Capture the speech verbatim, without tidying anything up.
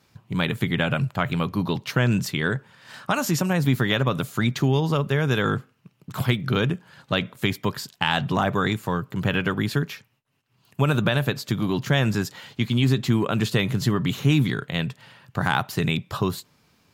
You might have figured out I'm talking about Google Trends here. Honestly, sometimes we forget about the free tools out there that are quite good, like Facebook's ad library for competitor research. One of the benefits to Google Trends is you can use it to understand consumer behavior and perhaps in a post